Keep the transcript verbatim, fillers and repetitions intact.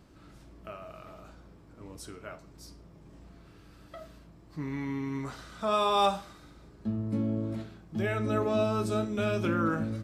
Uh, and we'll see what happens. Hmm, ah, then there was another